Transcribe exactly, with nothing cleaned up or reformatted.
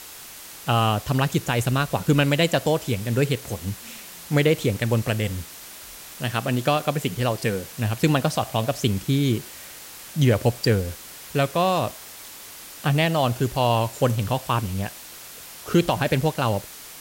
ทำร้ายจิตใจซะมากกว่าคือมันไม่ได้จะโต้เถียงกันด้วยเหตุผลไม่ได้เถียงกันบนประเด็นนะครับอันนี้ก็ก็เป็นสิ่งที่เราเจอนะครับซึ่งมันก็สอดคล้องกับสิ่งที่เหยื่อพบเจอแล้วก็อ่ะแน่นอนคือพอคนเห็นข้อความอย่างเงี้ยคือต่อให้เป็นพวกเรา